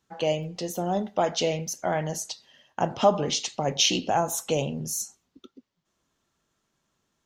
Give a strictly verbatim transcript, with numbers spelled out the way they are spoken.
game designed by James Ernest and published by Cheap Ass Games.